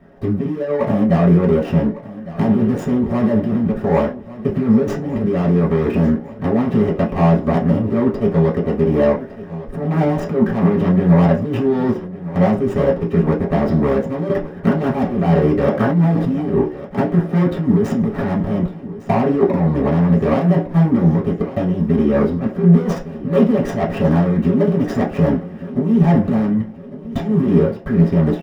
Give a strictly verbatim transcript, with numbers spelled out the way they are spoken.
In video and audio edition, I give the same plug I've given before. If you're listening to the audio version, I want you to hit the pause button and go take a look at the video. For my ASCO coverage, I'm doing a lot of visuals, and as they say, a picture's worth a thousand words. Now look, I'm not happy about it either. I'm like you. I prefer to listen to content audio only when I want to go. I don't have time to look at any videos, but for this, make an exception. I urge you, make an exception. We have done two videos previously on this